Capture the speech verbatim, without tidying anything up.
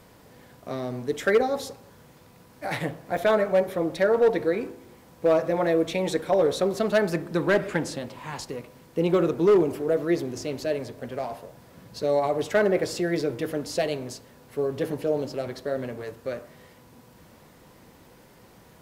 Um, the trade-offs, I found it went from terrible to great, but then when I would change the colors, some, sometimes the, the red print's fantastic. Then you go to the blue, and for whatever reason, with the same settings, it printed awful. So I was trying to make a series of different settings for different filaments that I've experimented with, but